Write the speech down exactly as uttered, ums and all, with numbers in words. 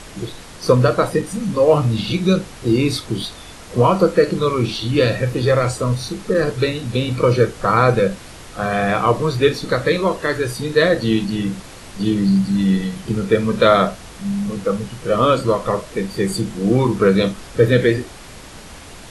São datasets enormes, gigantescos, com alta tecnologia, refrigeração super bem, bem projetada. É, alguns deles ficam até em locais assim, né, de, de, de, de, que não tem muita, muita, muito trânsito, local que tem que ser seguro, por exemplo. Por exemplo